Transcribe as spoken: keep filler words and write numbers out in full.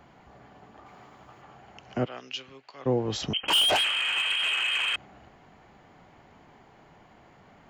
Оранжевую корову смотрю.